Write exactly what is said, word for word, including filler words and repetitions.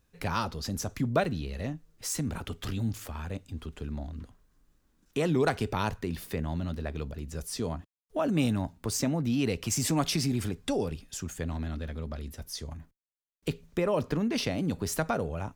cato, senza più barriere, è sembrato trionfare in tutto il mondo. È allora che parte il fenomeno della globalizzazione. O almeno possiamo dire che si sono accesi i riflettori sul fenomeno della globalizzazione. E per oltre un decennio questa parola